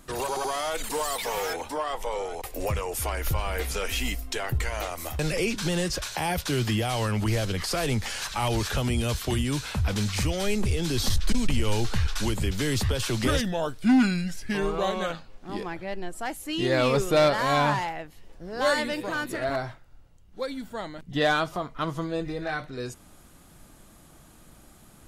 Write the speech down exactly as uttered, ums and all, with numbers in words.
Rod Bravo. Bravo. ten fifty-five the heat dot com. And eight minutes after the hour, and we have an exciting hour coming up for you. I've been joined in the studio with a very special guest. Jay Marquise here uh, right now. Oh, yeah. My goodness. I see yeah, you what's up, live. Uh, live in from? concert. Yeah. Where you from, man? Yeah, I'm from I'm from Indianapolis.